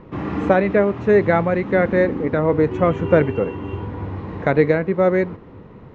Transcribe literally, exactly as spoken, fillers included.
সানিটা হচ্ছে গামারি কাঠের, এটা হবে ছ সুতার ভিতরে। কাঠের গ্যারান্টি পাবেন